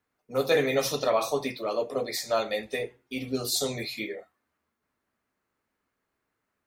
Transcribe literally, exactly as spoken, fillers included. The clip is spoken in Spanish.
No terminó su trabajo titulado provisionalmente "It Will Soon Be Here".